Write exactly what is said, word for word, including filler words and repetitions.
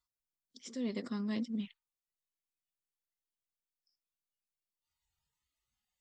一人で考えてみる。